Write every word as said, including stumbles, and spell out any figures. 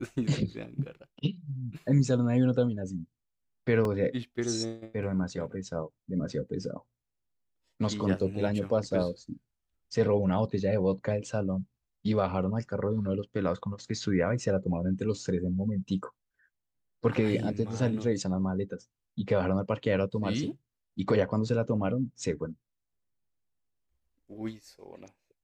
Sí, sí, se dan garra. En mi salón hay uno también así, pero, o sea, Ish, pero es se pero dan demasiado garra. pesado, demasiado pesado. Nos Sí, ya es contó que el año mucho. pasado Pues, sí, se robó una botella de vodka del salón y bajaron al carro de uno de los pelados con los que estudiaba y se la tomaron entre los tres en un momentico. Porque ay, antes de salir mano. revisan las maletas y que bajaron al parqueadero a tomársela. ¿Sí? Y co- ya cuando se la tomaron, se fueron. Uy, zona.